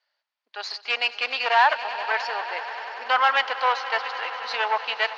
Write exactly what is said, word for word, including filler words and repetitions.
Entonces tienen que migrar o moverse donde y normalmente todos, si te has visto, inclusive Walking Dead